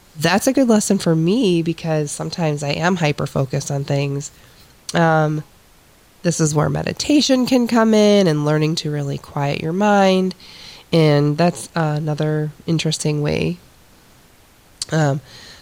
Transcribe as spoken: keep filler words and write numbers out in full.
that's a good lesson for me because sometimes I am hyper-focused on things. Um, this is where meditation can come in and learning to really quiet your mind. And that's uh, another interesting way. Um,